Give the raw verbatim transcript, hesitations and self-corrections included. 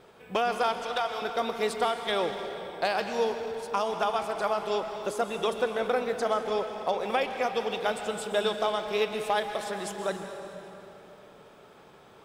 ॿ हज़ार चोॾहं में उन कम खे स्टार्ट कयो ऐं अॼु उहो आऊं दावा सां चवां थो त सभिनी दोस्तनि मेंबरनि खे चवां थो ऐं इनवाइट कयां थो मुंहिंजी कॉन्स्टिट्यूंसी में हलियो तव्हांखे एटी फाइव परसेंट स्कूल अॼु